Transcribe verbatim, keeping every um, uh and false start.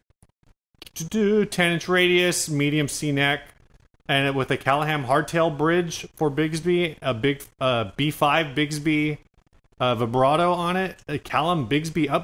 ten inch radius, medium C-neck, and with a Callahan hardtail bridge for Bigsby, a big uh, B five Bigsby uh, vibrato on it, a Callum Bigsby up